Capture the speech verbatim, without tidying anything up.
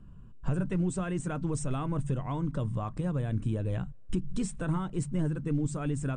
हजरत मूसा अलैहिस्सलातु वस्सलाम और फिरऔन का वाकया बयान किया गया कि किस तरह इसने हजरत मूसा अलैहिस्सलातु